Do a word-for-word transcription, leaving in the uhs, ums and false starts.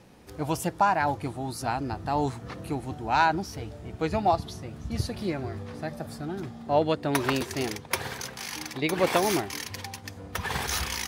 Eu vou separar o que eu vou usar no Natal, o que eu vou doar, não sei. Depois eu mostro pra vocês. Isso aqui, amor. Será que tá funcionando? Ó o botãozinho em cima. Liga o botão, amor.